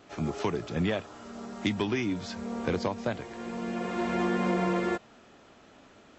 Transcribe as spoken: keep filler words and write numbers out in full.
from the footage, and yet he believes that it's authentic.